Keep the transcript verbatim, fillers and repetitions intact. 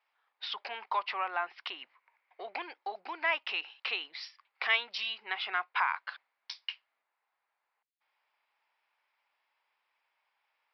Sukun Cultural Landscape, Ogun Ogunaike Caves, Kainji National Park.